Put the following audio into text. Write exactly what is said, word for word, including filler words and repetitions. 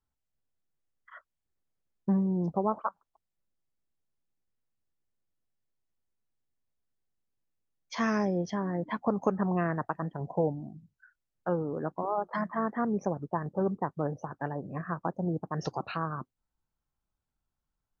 อืมเพราะว่าผักใช่ใช่ถ้าคนคนทำงานอะประกันสังคมเออแล้วก็ถ้าถ้าถ้ามีสวัสดิการเพิ่มจากบริษัทอะไรอย่างเงี้ยค่ะก็จะมีประกันสุขภาพ